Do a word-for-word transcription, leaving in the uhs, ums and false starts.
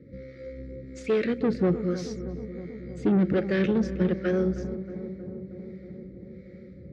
Cierra tus ojos sin apretar los párpados.